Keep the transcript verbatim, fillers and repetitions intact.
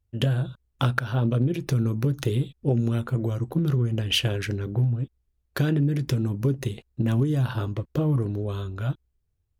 D. Akahamba Milton Obote omu mwaka gwa rukumi rwenda nshanju na gumwe kandi Milton Obote nawe yahamba Paulo Muwanga